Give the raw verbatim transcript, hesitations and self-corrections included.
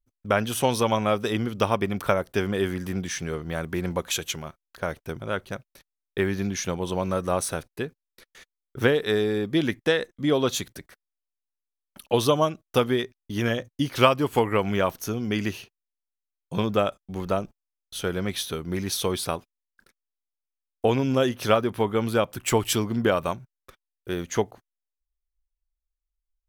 bence son zamanlarda Emir daha benim karakterime evrildiğini düşünüyorum. Yani benim bakış açıma, karakterime derken evrildiğini düşünüyorum. O zamanlar daha sertti. Ve e, birlikte bir yola çıktık. O zaman tabii yine ilk radyo programı yaptığım Melih. Onu da buradan söylemek istiyorum. Melih Soysal. Onunla ilk radyo programımızı yaptık. Çok çılgın bir adam. Ee, çok